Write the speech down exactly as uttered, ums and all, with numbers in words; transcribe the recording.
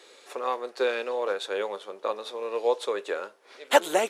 Vanavond uh, in orde, zei jongens, want anders wordt het een rotzooitje. Het lijkt